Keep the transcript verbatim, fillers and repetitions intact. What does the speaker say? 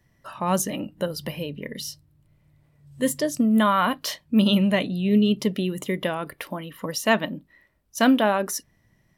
causing those behaviors. This does not mean that you need to be with your dog twenty-four seven. Some dogs